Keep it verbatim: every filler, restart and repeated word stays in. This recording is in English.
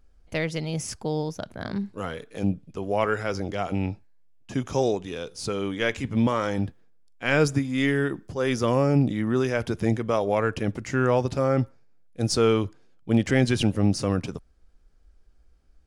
there's any schools of them. Right. And the water hasn't gotten too cold yet. So you got to keep in mind, as the year plays on, you really have to think about water temperature all the time. And so when you transition from summer to the